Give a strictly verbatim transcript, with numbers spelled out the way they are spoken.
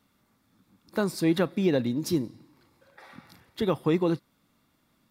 但随着毕业的临近，这个回国的